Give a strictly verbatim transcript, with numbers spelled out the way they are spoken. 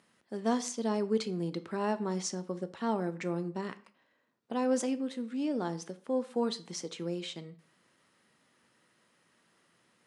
Thus did I wittingly deprive myself of the power of drawing back, but I was able to realize the full force of the situation.